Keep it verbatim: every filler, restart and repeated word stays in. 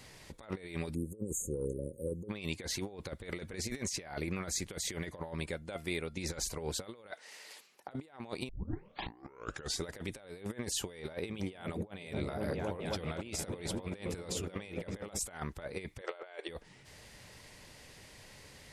Parleremo di Venezuela. Domenica si vota per le presidenziali in una situazione economica davvero disastrosa. Allora, abbiamo in la capitale del Venezuela Emiliano Guanella, giornalista, corrispondente dal Sud America per La Stampa e per la radio.